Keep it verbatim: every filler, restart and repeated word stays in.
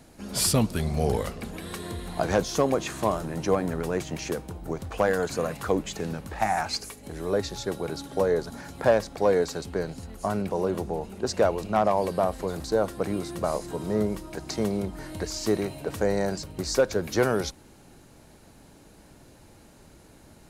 something more. I've had so much fun enjoying the relationship with players that I've coached in the past. His relationship with his players, past players, has been unbelievable. This guy was not all about for himself, but he was about for me, the team, the city, the fans. He's such a generous